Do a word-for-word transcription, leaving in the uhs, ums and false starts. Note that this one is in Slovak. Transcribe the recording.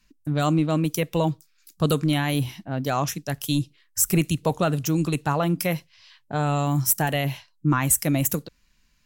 veľmi, veľmi teplo. Podobne aj ďalší taký skrytý poklad v džungli Palenke, staré majské mesto,